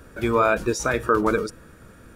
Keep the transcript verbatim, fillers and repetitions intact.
to uh, decipher what it was